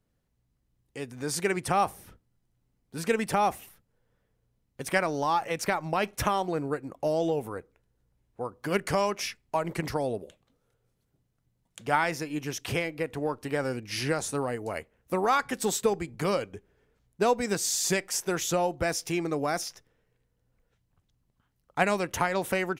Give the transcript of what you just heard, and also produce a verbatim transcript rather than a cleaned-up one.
It, this is going to be tough. This is going to be tough. It's got a lot. It's got Mike Tomlin written all over it. We're a good coach, uncontrollable. Guys that you just can't get to work together just the right way. The Rockets will still be good. They'll be the sixth or so best team in the West. I know they're title favorites